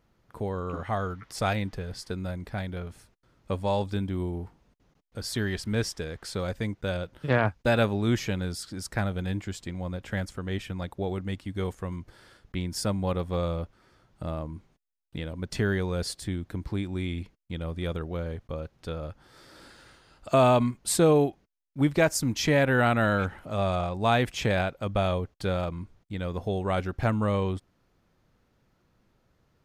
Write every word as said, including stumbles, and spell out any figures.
hardcore hard scientist and then kind of evolved into a serious mystic. So I think that yeah. that evolution is is kind of an interesting one, that transformation. Like, what would make you go from being somewhat of a um you know materialist to completely you know the other way. But uh um so we've got some chatter on our uh live chat about um you know the whole Roger Penrose